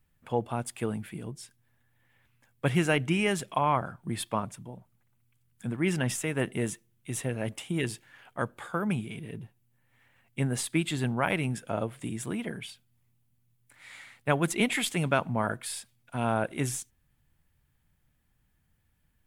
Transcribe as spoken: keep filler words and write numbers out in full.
Pol Pot's killing fields. But his ideas are responsible. And the reason I say that is, is his ideas are permeated in the speeches and writings of these leaders. Now, what's interesting about Marx uh, is